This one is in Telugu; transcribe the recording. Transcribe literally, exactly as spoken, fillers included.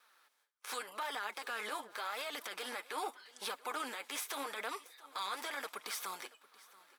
ఫుట్బాల్ ఆటగాళ్లు గాయాలు తగిలినట్టు ఎప్పుడూ నటిస్తూ ఉండడం ఆందోళన పుట్టిస్తోంది.